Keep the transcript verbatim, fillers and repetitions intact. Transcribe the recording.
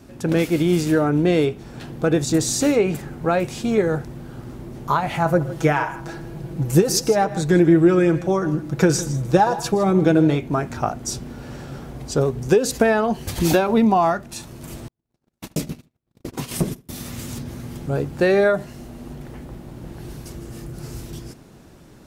to make it easier on me. But as you see right here, I have a gap. This gap is going to be really important because that's where I'm going to make my cuts. So this panel that we marked, right there,